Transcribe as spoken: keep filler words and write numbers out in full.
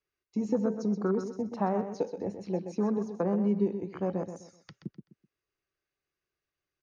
Dieser wird zum größten Teil zur Destillation des Brandy de Jerez.